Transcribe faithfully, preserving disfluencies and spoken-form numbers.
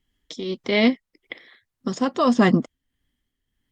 聞いて。まあ佐藤さん